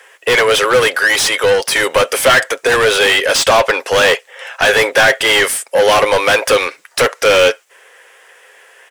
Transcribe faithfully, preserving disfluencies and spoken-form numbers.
and it was a really greasy goal too, but the fact that there was a, a stop and play, I think that gave a lot of momentum, took the